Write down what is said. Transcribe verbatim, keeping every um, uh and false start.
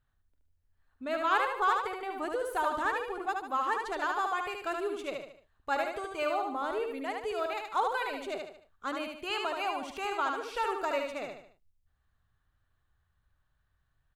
મેં વારંવાર તેમને વધુ સાવધાનીપૂર્વક વાહન ચલાવવા માટે કહ્યું છે, પરંતુ તેઓ મારી વિનંતીઓને અવગણે છે અને તે મને ઉશ્કેરવાનું શરૂ કરે છે.